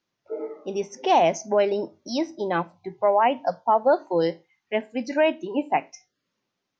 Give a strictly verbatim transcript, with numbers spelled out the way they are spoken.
In this case, boiling is enough to provide a powerful refrigerating effect.